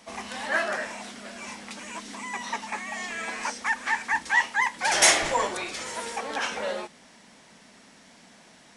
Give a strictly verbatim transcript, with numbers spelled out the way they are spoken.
Four weeks.